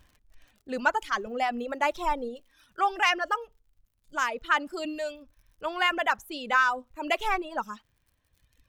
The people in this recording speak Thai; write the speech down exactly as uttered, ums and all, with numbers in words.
หรือมาตรฐานโรงแรมนี้มันได้แค่นี้โรงแรมเราต้องหลายพันคืนนึงโรงแรมระดับสี่ดาวทำได้แค่นี้เหรอคะ